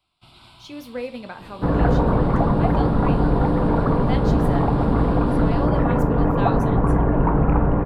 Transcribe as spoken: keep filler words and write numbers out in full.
She was raving about how relieved she felt. I felt great. Then she said, so I owe the hospital thousands.